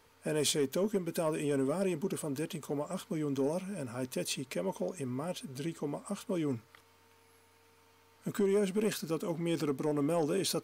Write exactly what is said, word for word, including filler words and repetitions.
N E C Token betaalde in januari een boete van dertien komma acht miljoen dollar en Hitachi Chemical in maart drie komma acht miljoen. Een curieus bericht dat ook meerdere bronnen melden is dat